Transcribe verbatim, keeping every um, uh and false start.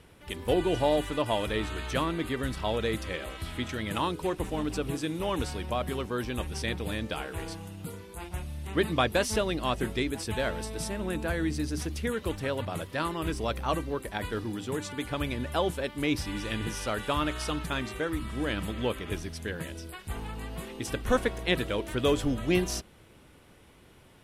In Vogel Hall for the holidays with John McGivern's Holiday Tales, featuring an encore performance of his enormously popular version of the Santaland Diaries. Written by best-selling author David Sedaris, the Santaland Diaries is a satirical tale about a down-on-his-luck, out-of-work actor who resorts to becoming an elf at Macy's and his sardonic, sometimes very grim look at his experience. It's the perfect antidote for those who wince